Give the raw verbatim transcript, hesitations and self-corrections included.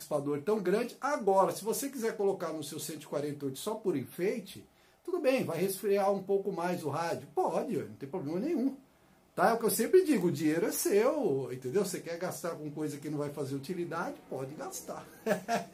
dissipador tão grande. Agora, se você quiser colocar no seu cento e quarenta e oito só por enfeite, tudo bem, vai resfriar um pouco mais o rádio. Pode, não tem problema nenhum. Tá? É o que eu sempre digo, o dinheiro é seu, entendeu? Você quer gastar com coisa que não vai fazer utilidade, pode gastar.